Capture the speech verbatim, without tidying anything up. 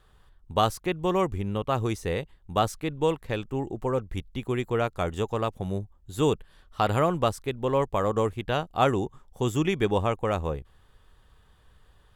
বাস্কেটবলৰ ভিন্নতা হৈছে বাস্কেটবল খেলটোৰ ওপৰত ভিত্তি কৰি কৰা কাৰ্যকলাপসমূহ য'ত সাধাৰণ বাস্কেটবলৰ পাৰদৰ্শিতা আৰু সঁজুলি ব্যৱহাৰ কৰা হয়।